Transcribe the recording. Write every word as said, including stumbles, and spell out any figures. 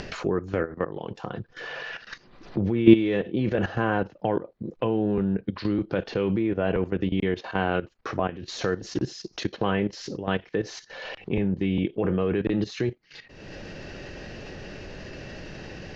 for a very, very long time. We even have our own group at Tobii that over the years have provided services to clients like this in the automotive industry.